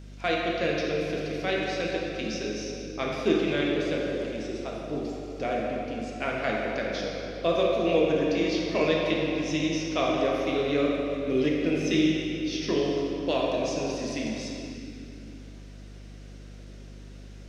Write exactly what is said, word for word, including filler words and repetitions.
High potential in fifty-five percent of the cases, and thirty-nine percent of the cases have both diabetes and hypertension. Other comorbidities, chronic kidney disease, cardiac failure, malignancy, stroke, Parkinson's disease.